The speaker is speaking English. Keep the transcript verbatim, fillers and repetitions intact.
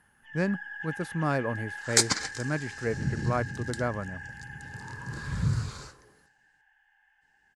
Then, with a smile on his face, the magistrate replied to the governor.